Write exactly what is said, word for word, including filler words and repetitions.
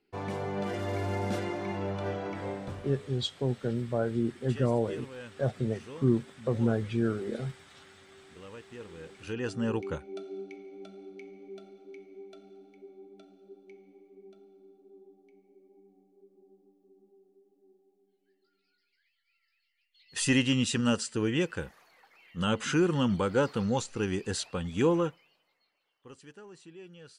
It is spoken by the Igala ethnic group of Nigeria. Глава первая. Железная рука. В середине семнадцатого века на обширном, богатом острове Эспаньола процветало селение с